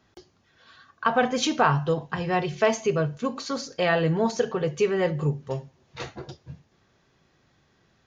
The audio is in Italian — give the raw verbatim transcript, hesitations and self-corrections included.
Ha partecipato ai vari festival Fluxus e alle mostre collettive del gruppo.